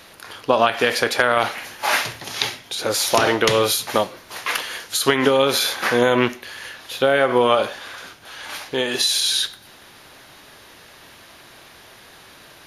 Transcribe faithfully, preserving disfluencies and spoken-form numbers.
A lot like the X O Terra, just has sliding doors, not swing doors. Um, today I bought this